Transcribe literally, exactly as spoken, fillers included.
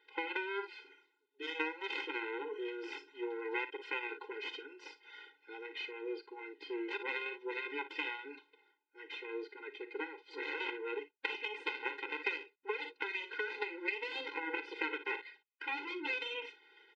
Part of being on the show is your rapid fire questions. And I think Charlotte's going to go ahead, whenever you can. I think Charlotte's going to kick it off. So, are you ready? I think so. Okay, okay. What are you currently reading, or what's the favorite book? Currently reading